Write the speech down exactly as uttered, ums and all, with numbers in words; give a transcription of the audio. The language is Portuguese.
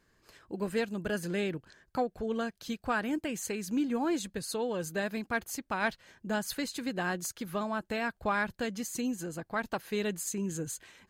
O governo brasileiro calcula que quarenta e seis milhões de pessoas devem participar das festividades que vão até a quarta de cinzas, a quarta-feira de cinzas,